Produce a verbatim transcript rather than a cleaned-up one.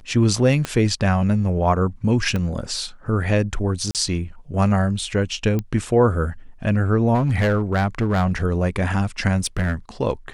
She was laying face down in the water, motionless, her head towards the sea, one arm stretched out before her, and her long hair wrapped around her like a half-transparent cloak.